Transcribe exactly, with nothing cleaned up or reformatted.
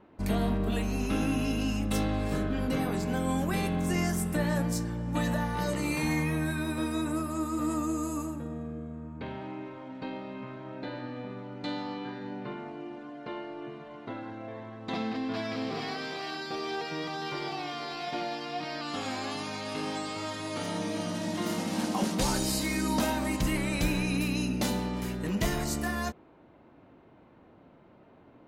Complete. There is no existence without you. I watch you every day and never stop.